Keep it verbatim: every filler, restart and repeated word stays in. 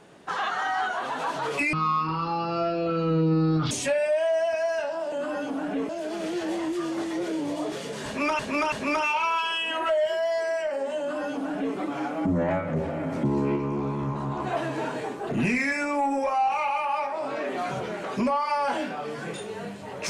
You are my